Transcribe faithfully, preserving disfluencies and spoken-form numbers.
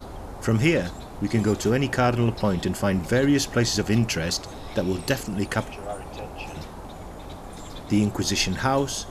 From here, we can go to any cardinal point and find various places of interest that will definitely capture our attention. The Inquisition House,